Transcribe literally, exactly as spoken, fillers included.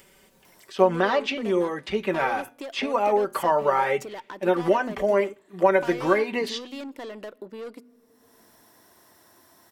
So imagine you're taking a two-hour car ride, and at one point, one of the greatest